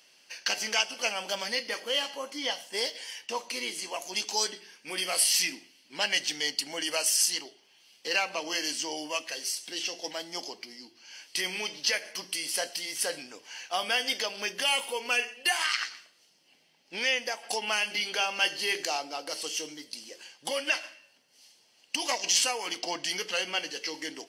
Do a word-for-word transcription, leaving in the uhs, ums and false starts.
kati ngatuka ngamugamba nedda ku airport yaffe tokkirizibwa ku record muli basiru management muli basiru era baweereza obubaka special komanyoko to you temujja tutiisa tiisa nno amanyi gammwe gaakoma dda ngenda commandinga amagye gange aga social media gonna tuka ku kisaawe recording tulabe manager kyogenda